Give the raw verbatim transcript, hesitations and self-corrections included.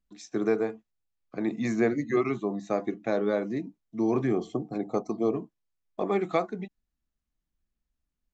Balıkesir'de de hani izlerini görürüz o misafirperverliğin. Doğru diyorsun. Hani katılıyorum. Ama öyle kanka bir